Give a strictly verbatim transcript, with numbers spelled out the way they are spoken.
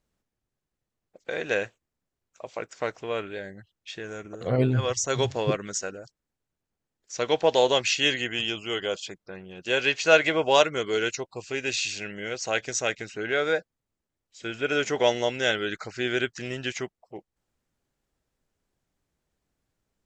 Öyle. Farklı farklı var yani bir şeylerde. Ne Öyle. var? Sagopa var mesela. Sagopa'da adam şiir gibi yazıyor gerçekten ya. Diğer rapçiler gibi bağırmıyor böyle. Çok kafayı da şişirmiyor. Sakin sakin söylüyor ve sözleri de çok anlamlı yani. Böyle kafayı verip dinleyince çok